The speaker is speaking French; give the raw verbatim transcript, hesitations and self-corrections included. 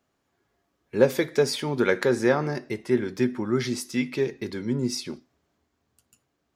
L'affectation de la caserne était le dépôt logistique et de munitions.